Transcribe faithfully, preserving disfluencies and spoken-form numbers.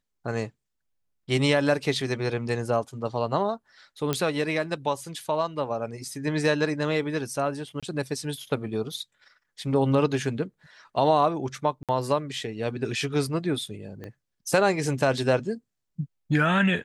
Hani yeni yerler keşfedebilirim deniz altında falan ama sonuçta yeri geldiğinde basınç falan da var. Hani istediğimiz yerlere inemeyebiliriz. Sadece sonuçta nefesimizi tutabiliyoruz. Şimdi onları düşündüm. Ama abi uçmak muazzam bir şey ya. Bir de ışık hızını diyorsun yani. Sen hangisini tercih ederdin? Yani